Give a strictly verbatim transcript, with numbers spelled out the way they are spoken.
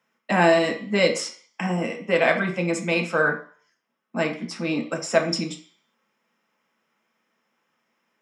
uh, that uh, that everything is made for, like, between, like, seventeen